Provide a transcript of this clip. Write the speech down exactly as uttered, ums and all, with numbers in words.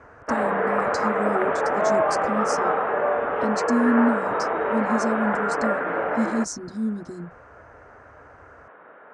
Day and night he rode to the Duke's castle, and day and night, when his errand was done, he hastened home again.